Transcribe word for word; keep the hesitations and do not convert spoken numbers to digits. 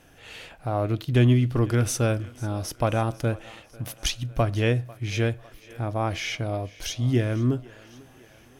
Do té daňové progrese spadáte v případě, že váš příjem